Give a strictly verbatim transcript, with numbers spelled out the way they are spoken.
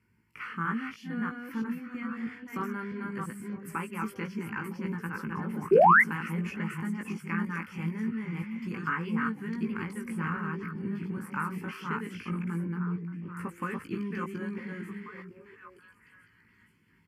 Familien, sondern es zweigt sich gleich in der ersten Generation auf. Es gibt zwei Halbschwestern, die sich gar nicht kennen. Die eine wird eben als Sklavin in die U S A verschifft und man verfolgt eben diese